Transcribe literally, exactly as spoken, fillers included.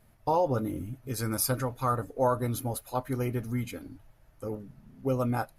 Albany is in the central part of Oregon's most populated region, the Willamette